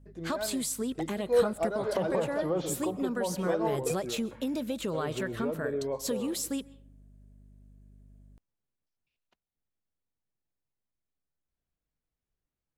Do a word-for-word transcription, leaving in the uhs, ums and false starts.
Helps you sleep at a comfortable temperature. Sleep Number smart beds let you individualize your comfort, so you sleep.